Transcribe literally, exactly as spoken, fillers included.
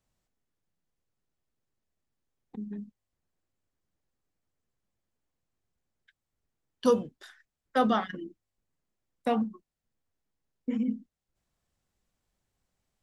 مم. طب طبعا. طبعا.